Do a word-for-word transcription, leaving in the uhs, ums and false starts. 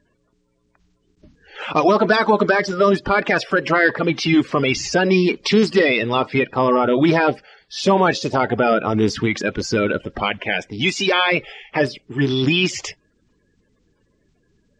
Uh, welcome back. Welcome back to the Little News Podcast. Fred Dreier coming to you from a sunny Tuesday in Lafayette, Colorado. We have so much to talk about on this week's episode of the podcast. The U C I has released